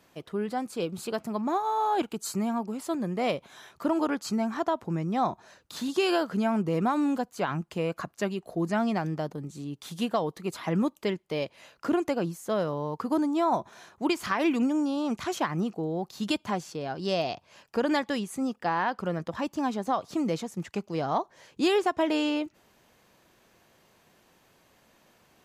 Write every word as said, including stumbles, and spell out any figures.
돌잔치 엠씨 같은 거 막 이렇게 진행하고 했었는데 그런 거를 진행하다 보면요. 기계가 그냥 내 마음 같지 않게 갑자기 고장이 난다든지 기계가 어떻게 잘못될 때 그런 때가 있어요. 그거는요. 우리 사일육육님 탓이 아니고 기계 탓이에요. 예. 그런 날 또 있으니까 그런 날 또 화이팅 하셔서 힘내셨으면 좋겠고요. 이일사팔님.